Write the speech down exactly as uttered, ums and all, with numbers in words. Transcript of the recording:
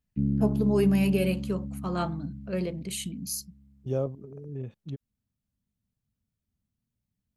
Topluma uymaya gerek yok falan mı? Öyle mi düşünüyorsun? Ya e,